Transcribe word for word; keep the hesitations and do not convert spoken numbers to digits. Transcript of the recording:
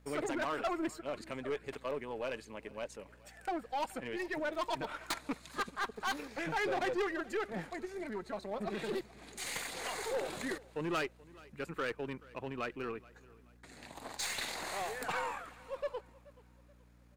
When it's like hard, no, just come into it, hit the puddle, get a little wet. I just didn't like getting wet, so. That was awesome. Anyways. You didn't get wet at all. No. I had no idea what you were doing. Wait, this is gonna be what Josh wants. Okay. Oh, dude. Whole new light. Justin Frey holding a whole new light, literally. Oh. Yeah.